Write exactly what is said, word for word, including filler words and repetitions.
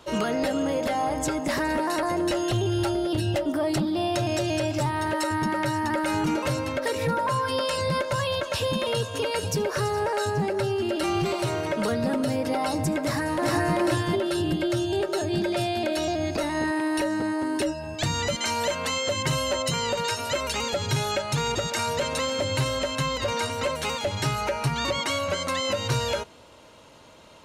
बलम राजधानी गइले राम रोइल बैठी के चुहानी बलम राजधानी गइले राम।